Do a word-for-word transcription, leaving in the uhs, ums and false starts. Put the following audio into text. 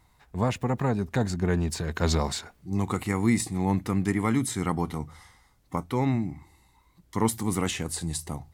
Ваш прапрадед как за границей оказался? Ну, как я выяснил, он там до революции работал. Потом просто возвращаться не стал.